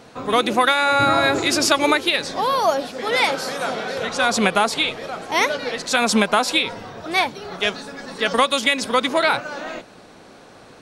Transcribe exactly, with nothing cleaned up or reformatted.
Πρώτη φορά είσαι στις αυγομαχίες? Όχι, πολλές. Έχεις ξανασυμμετάσχει? Ε? Έχεις ξανασυμμετάσχει? Ναι. Και, και πρώτος βγαίνεις πρώτη φορά?